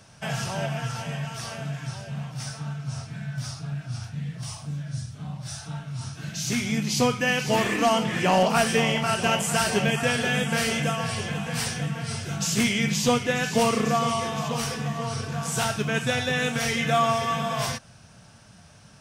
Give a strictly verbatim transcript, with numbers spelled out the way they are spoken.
شیر شده قرآن یا علی مدد زد به دل میدان. شیر شده قرآن زد به دل میدان.